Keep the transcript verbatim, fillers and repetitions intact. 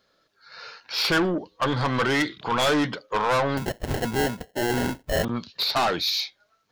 Lliw yng Nghymru gwnaed rownd poblogaidd yn llaes.